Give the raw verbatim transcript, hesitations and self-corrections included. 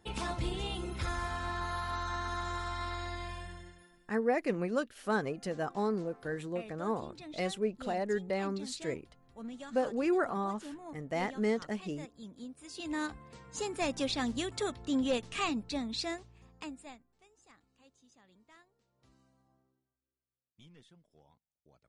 I reckon we looked funny to the onlookers looking on as we clattered down the street. But we were off, and that meant a heap. 现在就上 YouTube 订阅看正声，按赞分享，开启小铃铛。您的生活，我的